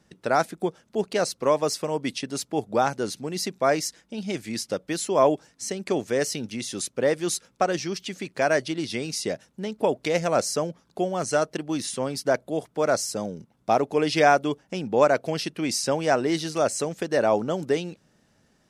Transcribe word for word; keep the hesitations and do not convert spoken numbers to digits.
de tráfico porque as provas foram obtidas por guardas municipais em revista pessoal, sem que houvesse indícios prévios para justificar a diligência, nem qualquer relação com as atribuições da corporação. Para o colegiado, embora a Constituição e a legislação federal não deem